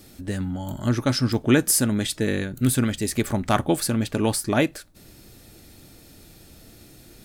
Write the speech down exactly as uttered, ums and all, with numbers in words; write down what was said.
Dem, am jucat și un joculeț, se numește, nu se numește Escape from Tarkov, se numește Lost Light.